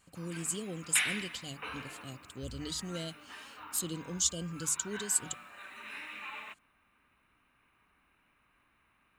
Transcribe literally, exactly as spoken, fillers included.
Alkoholisierung des Angeklagten gefragt wurde, nicht nur zu den Umständen des Todes und